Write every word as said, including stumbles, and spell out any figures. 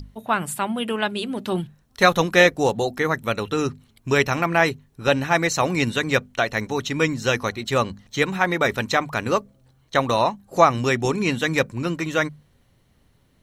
khoảng sáu mươi đô la Mỹ một thùng. Theo thống kê của Bộ Kế hoạch và Đầu tư, mười tháng năm nay, gần hai mươi sáu nghìn doanh nghiệp tại thành phố Hồ Chí Minh rời khỏi thị trường, chiếm hai mươi bảy phần trăm cả nước. Trong đó, khoảng mười bốn nghìn doanh nghiệp ngưng kinh doanh.